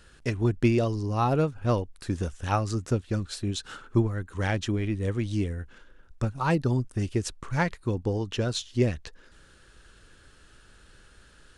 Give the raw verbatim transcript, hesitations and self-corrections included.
It would be a lot of help to the thousands of youngsters who are graduated every year, but I don't think it's practicable just yet.